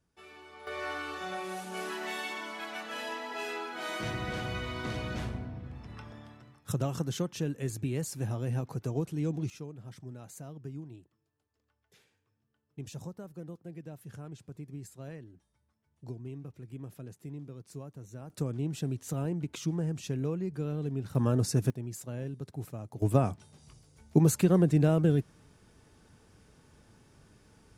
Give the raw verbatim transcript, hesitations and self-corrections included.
חדר החדשות של אס בי אס והרי הכותרות ליום ראשון, ה-שמונה עשר ביוני. נמשכות ההפגנות נגד ההפיכה המשפטית בישראל. גורמים בפלגים הפלסטינים ברצועת עזה טוענים שמצרים ביקשו מהם שלא להיגרר למלחמה נוספת עם ישראל בתקופה הקרובה. ומזכיר המדינה האמריקאי